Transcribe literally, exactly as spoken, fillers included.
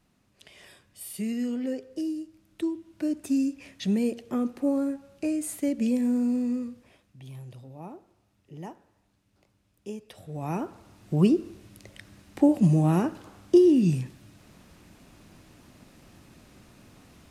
Sur le i tout petit, je mets un point et c'est bien. Bien droit, là. Étroit, oui. Pour moi, i.